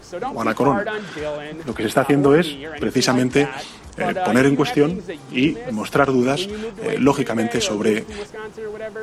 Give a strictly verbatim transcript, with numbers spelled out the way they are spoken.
WannaCorona. Lo que se está haciendo es precisamente eh, poner en cuestión y mostrar dudas, eh, lógicamente, sobre